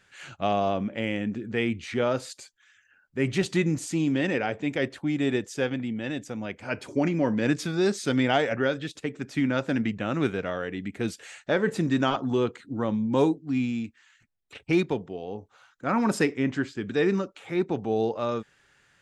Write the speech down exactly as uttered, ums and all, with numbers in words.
Um, and they just, they just didn't seem in it. I think I tweeted at seventy minutes. I'm like, God, twenty more minutes of this. I mean, I, I'd rather just take the two nothing and be done with it already, because Everton did not look remotely capable. I don't want to say interested, but they didn't look capable of